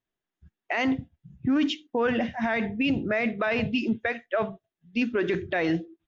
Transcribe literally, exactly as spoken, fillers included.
An huge hole had been made by the impact of the projectile.